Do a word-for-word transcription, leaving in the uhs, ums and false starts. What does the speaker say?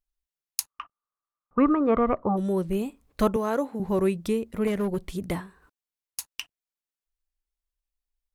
Wĩmenyerere ũmũthĩ tondũ wa rũhuho rũingĩ rũrĩa rũgũtinda.